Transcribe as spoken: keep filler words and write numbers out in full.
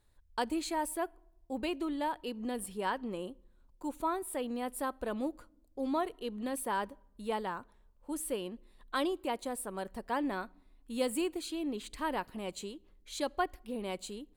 अधिशासक उबेदुल्ला इब्न झियादने कुफान सैन्याचा प्रमुख उमर इब्न साद याला हुसेन आणि त्याच्या समर्थकांना यझिदशी निष्ठा राखण्याची शपथ घेण्याची